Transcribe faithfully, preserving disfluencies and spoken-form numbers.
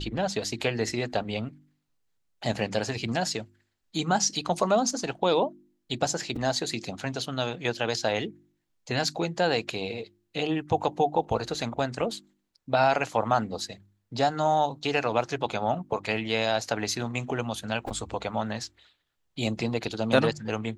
gimnasio, así que él decide también enfrentarse al gimnasio. Y más, y conforme avanzas el juego y pasas gimnasios y te enfrentas una y otra vez a él, te das cuenta de que él poco a poco, por estos encuentros, va reformándose. Ya no quiere robarte el Pokémon porque él ya ha establecido un vínculo emocional con sus Pokémones y entiende que tú también debes Claro. tener un vínculo